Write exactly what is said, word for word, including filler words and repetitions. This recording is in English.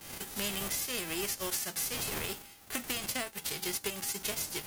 meaning series or subsidiary, could be interpreted as being suggestive